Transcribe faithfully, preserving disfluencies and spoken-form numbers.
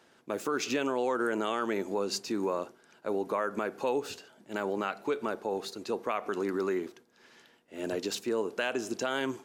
My first general order in the Army was to, uh, I will guard my post and I will not quit my post until properly relieved. And I just feel that that is the time